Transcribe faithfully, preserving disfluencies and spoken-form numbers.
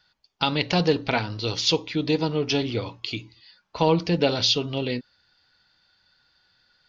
A metà del pranzo socchiudevano già gli occhi, colte dalla sonnolenza.